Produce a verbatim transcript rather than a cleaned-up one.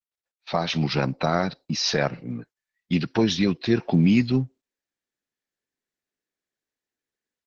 Faz-me o jantar e serve-me, e depois de eu ter comido,